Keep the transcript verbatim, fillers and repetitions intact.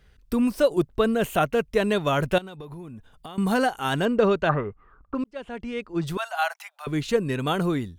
तुमचं उत्पन्न सातत्याने वाढताना बघून आम्हाला आनंद होत आहे. तुमच्यासाठी एक उज्ज्वल आर्थिक भविष्य निर्माण होईल!